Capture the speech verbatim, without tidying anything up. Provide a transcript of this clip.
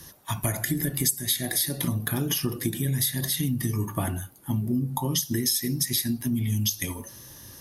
A partir d'aquesta xarxa troncal sortiria la xarxa interurbana, amb un cost de cent seixanta milions d'euros.